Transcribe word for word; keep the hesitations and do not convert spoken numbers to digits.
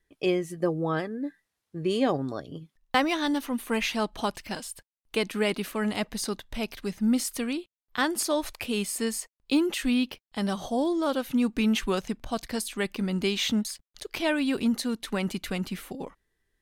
is the one, the only. I'm Johanna from Fresh Hell Podcast. Get ready for an episode packed with mystery, unsolved cases, intrigue, and a whole lot of new binge-worthy podcast recommendations to carry you into twenty twenty-four.